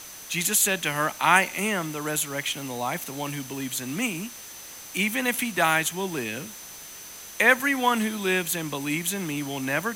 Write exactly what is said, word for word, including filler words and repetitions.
Jesus said to her, I am the resurrection and the life. The one who believes in me, even if he dies, will live. Everyone who lives and believes in me will never